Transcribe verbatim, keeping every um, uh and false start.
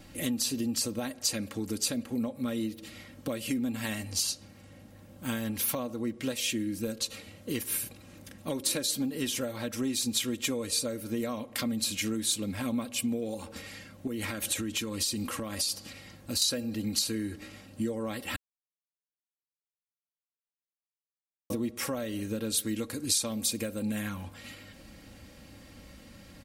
entered into that temple, the temple not made by human hands. And Father, we bless you that if Old Testament Israel had reason to rejoice over the ark coming to Jerusalem, how much more we have to rejoice in Christ ascending to your right hand. Father, we pray that as we look at this psalm together now,